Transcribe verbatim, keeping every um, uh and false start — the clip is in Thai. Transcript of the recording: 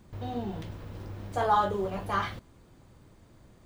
อืมจะรอดูนะจ๊ะ